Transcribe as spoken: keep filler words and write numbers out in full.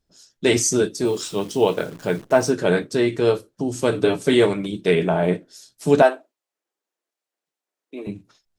类似就合作的，可但是可能这一个部分的费用你得来负担。嗯。